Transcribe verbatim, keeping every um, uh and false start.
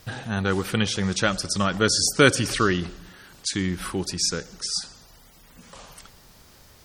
And uh, we're finishing the chapter tonight, verses thirty-three to forty-six.